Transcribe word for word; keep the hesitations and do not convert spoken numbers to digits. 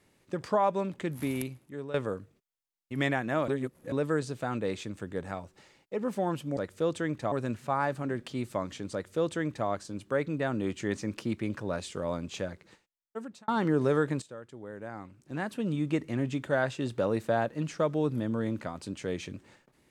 The problem could be your liver. You may not know it. Your liver is the foundation for good health. It performs more like filtering to- more than five hundred key functions like filtering toxins, breaking down nutrients, and keeping cholesterol in check. Over time, your liver can start to wear down, and that's when you get energy crashes, belly fat, and trouble with memory and concentration.